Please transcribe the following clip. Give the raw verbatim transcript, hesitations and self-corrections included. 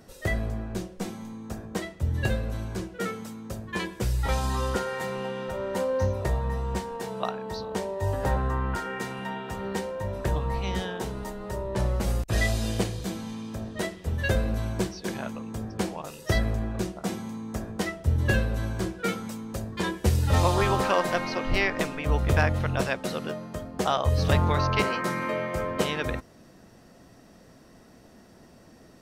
Episode here, and we will be back for another episode of Strike Force Kitty in a bit.